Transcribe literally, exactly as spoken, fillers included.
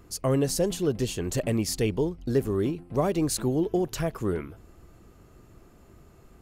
are an essential addition to any stable, livery, riding school or tack room.